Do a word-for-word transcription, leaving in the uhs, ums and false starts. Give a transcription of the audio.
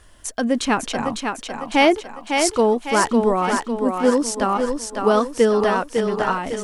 of the chow chow. Head, head, skull, flat and broad, with little stalk, well filled out under the eyes.